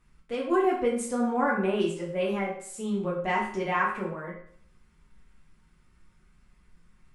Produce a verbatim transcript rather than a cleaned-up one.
They would have been still more amazed if they had seen what Beth did afterward.